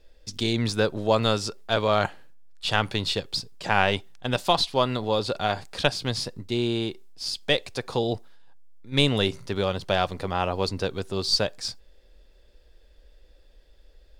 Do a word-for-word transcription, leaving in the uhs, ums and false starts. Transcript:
games that won us our championships, Kai. And the first one was a Christmas Day spectacle, mainly, to be honest, by Alvin Kamara, wasn't it, with those six?